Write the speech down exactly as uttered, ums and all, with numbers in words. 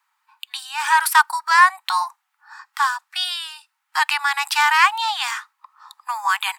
Dia harus aku bantu. Tapi bagaimana caranya ya? Noah dan